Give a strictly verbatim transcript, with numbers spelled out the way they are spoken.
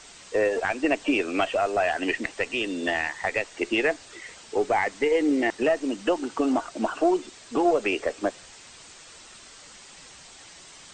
عندنا كتير ما شاء الله، يعني مش محتاجين حاجات كتيرة. وبعدين لازم الدوج يكون محفوظ جوه بيتك.